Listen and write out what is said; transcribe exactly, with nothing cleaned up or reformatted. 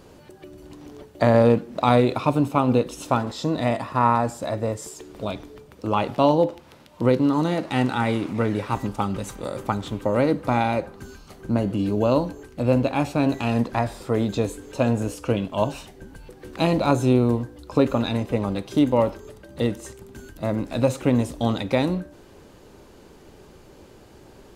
Uh, I haven't found its function. It has uh, this like light bulb written on it, and I really haven't found this uh, function for it, but maybe you will. And then the F N and F three just turns the screen off, and as you click on anything on the keyboard, it's um, the screen is on again.